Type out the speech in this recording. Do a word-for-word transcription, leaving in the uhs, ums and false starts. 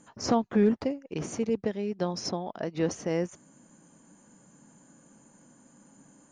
Son culte est célébré dans son diocèse.